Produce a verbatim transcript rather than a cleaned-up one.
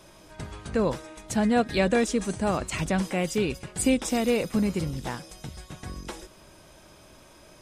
또 저녁 여덟 시부터 자정까지 세 차례 보내드립니다.